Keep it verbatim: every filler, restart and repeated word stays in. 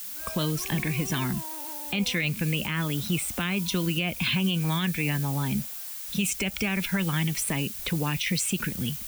clothes under his arm. Entering from the alley, he spied Juliet hanging laundry on the line. He stepped out of her line of sight to watch her secretly